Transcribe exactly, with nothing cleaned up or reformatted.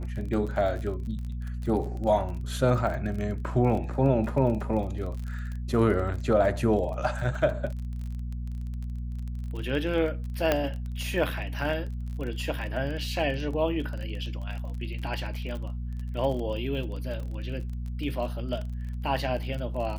全丢开了，就就往深海那边扑棱扑棱扑棱扑棱，就就有人就来救我了。我觉得就是在去海滩或者去海滩晒日光浴可能也是种爱好，毕竟大夏天嘛。然后我因为我在我这个地方很冷，大夏天的话